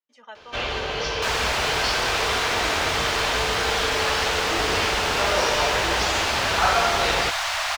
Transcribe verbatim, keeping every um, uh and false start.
du rapport.